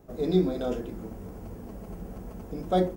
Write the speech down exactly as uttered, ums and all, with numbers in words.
any minority group. In fact,